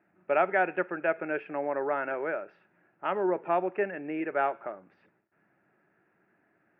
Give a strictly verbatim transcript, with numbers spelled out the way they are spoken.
But I've got a different definition on what a rhino is. I'm a Republican in need of outcomes.